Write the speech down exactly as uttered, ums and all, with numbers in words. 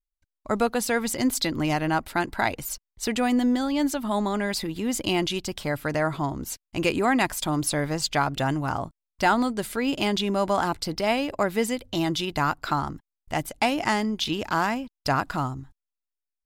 Or book a service instantly at an upfront price. So join the millions of homeowners who use Angie to care for their homes and get your next home service job done well. Download the free Angie mobile app today or visit Angie dot com. That's A N G I dot com.